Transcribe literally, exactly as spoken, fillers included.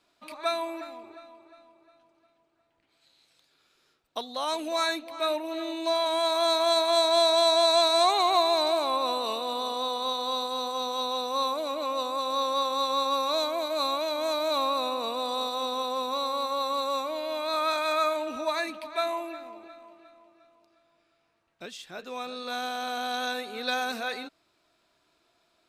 الله أكبر الله أكبر. أشهد أن لا إله إلا